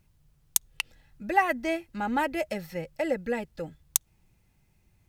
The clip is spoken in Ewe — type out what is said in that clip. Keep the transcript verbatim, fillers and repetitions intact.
Blaade, mama ɖe eve, ele bla etɔ̃.